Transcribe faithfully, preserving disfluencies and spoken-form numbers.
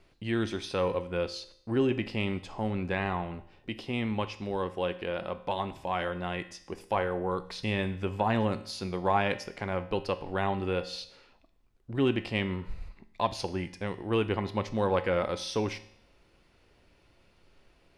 years or so of this really became toned down, became much more of like a, a bonfire night with fireworks, and the violence and the riots that kind of built up around this really became obsolete, and it really becomes much more like a, a social